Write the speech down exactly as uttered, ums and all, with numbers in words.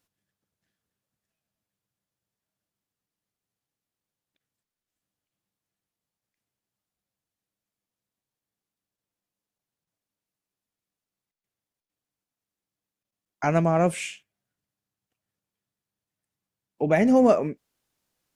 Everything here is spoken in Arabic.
انا ما اعرفش. وبعدين هو